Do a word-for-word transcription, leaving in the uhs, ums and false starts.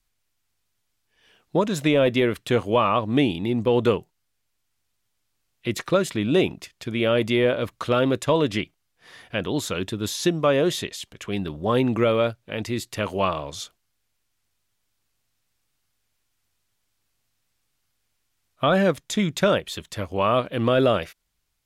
What does the idea of terroir mean in Bordeaux? It's closely linked to the idea of climatology, and also to the symbiosis between the wine grower and his terroirs. I have two types of terroir in my life.